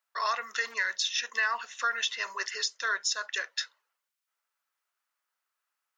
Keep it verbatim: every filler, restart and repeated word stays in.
Autumn Vineyards should now have furnished him with his third subject.